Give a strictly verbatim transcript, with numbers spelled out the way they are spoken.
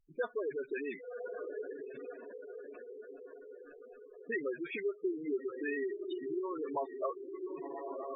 O que foi essa seringa? Sim, mas o que você ia? Você ia uma